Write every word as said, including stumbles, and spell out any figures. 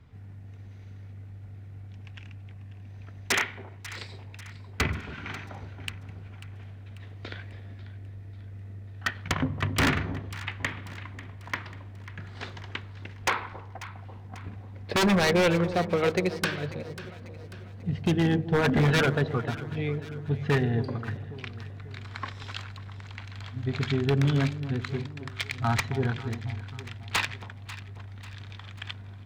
चलो micro elements आप पकड़ते किससे? इसके लिए थोड़ा ट्रीजर होता है छोटा जी, उससे पकड़े। अभी तो ट्रीजर नहीं है, वैसे हाथ से भी रख लेते हैं।